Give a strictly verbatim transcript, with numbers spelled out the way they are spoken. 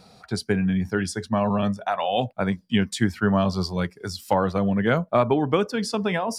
participate in any thirty-six mile runs at all. I think, you know, two, three miles is like as far as I want to go. Uh, but we're both doing something else.